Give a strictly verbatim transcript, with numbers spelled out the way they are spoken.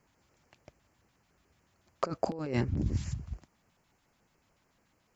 какое